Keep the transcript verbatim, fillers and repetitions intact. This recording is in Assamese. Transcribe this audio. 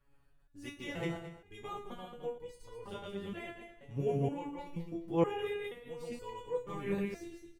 যেতিয়াই বিমানখনত মোৰ পিছফালৰ যাত্ৰীজনে মোৰ মূৰৰ ওপৰেৰে মোৰ চিটৰ ওপৰত ধৰি ৰাখিছিল